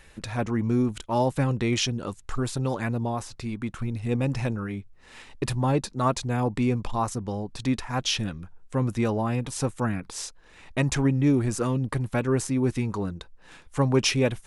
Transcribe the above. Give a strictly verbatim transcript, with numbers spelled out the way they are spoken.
and had removed all foundation of personal animosity between him and Henry, it might not now be impossible to detach him from the alliance of France, and to renew his own confederacy with England, from which he had